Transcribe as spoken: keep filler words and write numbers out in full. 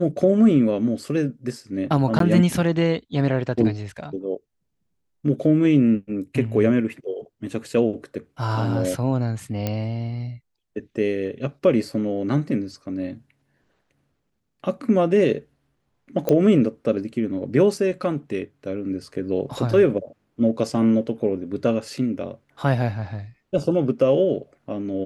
もう公務員はもうそれですね。あ、もうあの、完全にそれで辞められたって感じですか？けど、もう公務員結構辞うん。める人めちゃくちゃ多くて、あああ、の、そうなんですね。出て、やっぱりその、なんていうんですかね。あくまで、まあ、公務員だったらできるのが、病性鑑定ってあるんですけど、はい。例えば農家さんのところで豚が死んだ。はいはいはいはい。じゃあその豚を、あの、